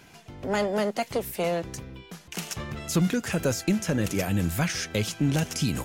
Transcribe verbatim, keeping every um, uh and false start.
Mein, mein Deckel fehlt. Zum Glück hat das Internet ihr einen waschechten Latino